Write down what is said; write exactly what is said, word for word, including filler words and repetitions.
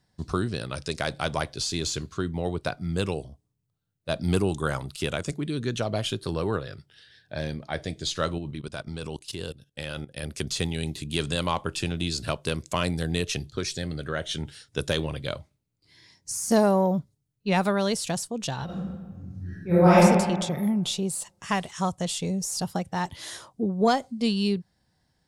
improve in. I think I'd, I'd like to see us improve more with that middle, that middle ground kid. I think we do a good job actually at the lower end. Um, I think the struggle would be with that middle kid and and continuing to give them opportunities and help them find their niche and push them in the direction that they want to go. So you have a really stressful job. Your wife's a teacher and she's had health issues, stuff like that. What do you